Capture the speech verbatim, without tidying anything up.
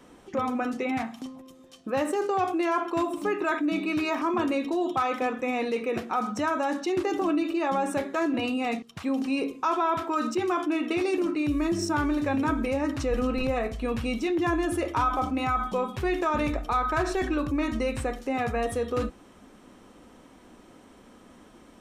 Strong बनते हैं। वैसे तो अपने आप को फिट रखने के लिए हम अनेकों उपाय करते हैं, लेकिन अब ज़्यादा चिंतित होने की आवश्यकता नहीं है, क्योंकि अब आपको जिम अपने डेली रूटीन में शामिल करना बेहद ज़रूरी है। क्योंकि जिम जाने से आप अपने आप को फिट और एक आकर्षक लुक में देख सकते हैं। वैसे तो